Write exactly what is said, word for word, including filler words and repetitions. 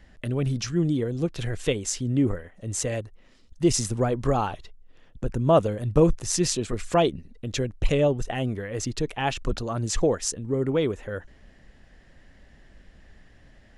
And when he drew near and looked at her face, he knew her, and said, "This is the right bride." But the mother and both the sisters were frightened, and turned pale with anger as he took Ashputtel on his horse and rode away with her.